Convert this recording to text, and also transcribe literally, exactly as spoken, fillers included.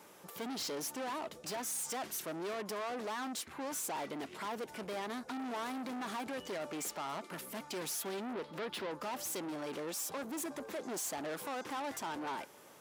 finishes throughout. Just steps from your door, lounge poolside in a private cabana, unwind in the hydrotherapy spa, perfect your swing with virtual golf simulators, or visit the fitness center for a Peloton ride.